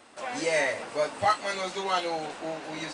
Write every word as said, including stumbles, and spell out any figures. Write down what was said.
Yeah, but Pac-Man was the one who, who, who used